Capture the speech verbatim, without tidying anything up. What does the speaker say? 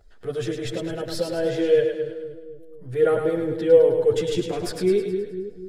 Protože když tam je napsané, že vyrábím tyjo kočičí packy,